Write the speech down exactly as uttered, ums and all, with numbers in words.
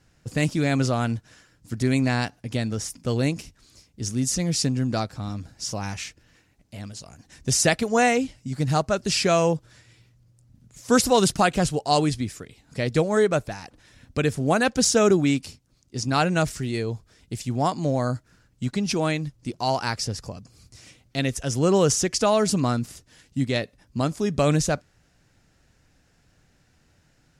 Well, thank you, Amazon, for doing that. Again, the, the link is leadsingersyndrome.com slash Amazon. The second way you can help out the show, first of all, this podcast will always be free. Okay, don't worry about that. But if one episode a week is not enough for you, if you want more, you can join the All Access Club. And it's as little as six dollars a month. You get monthly bonus episodes.